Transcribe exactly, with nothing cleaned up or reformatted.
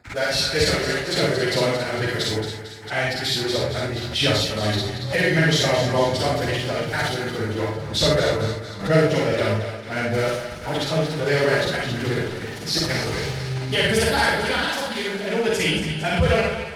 That's, let's have a quick, let's have a quick time and have a big crystal. And this is the result, and it's just amazing. Every member of staff involved, start to finish, done absolutely incredible job. I'm so proud of them. Incredible job they've done. And uh, I just hope that they're around to actually look at it. Sit down with it. Yeah, because the fact, we're going to have to you and all the teams and put on